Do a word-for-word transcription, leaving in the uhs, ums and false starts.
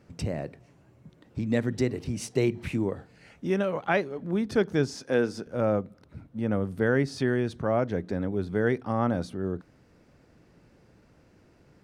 Ted. He never did it. He stayed pure. You know, I we took this as uh, you know, a very serious project, and it was very honest. We were